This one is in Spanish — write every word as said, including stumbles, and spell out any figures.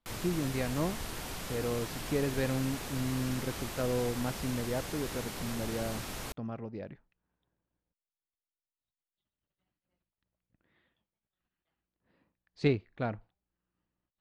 sí y un día no, pero si quieres ver un, un resultado más inmediato, yo te recomendaría tomarlo diario. Sí, claro.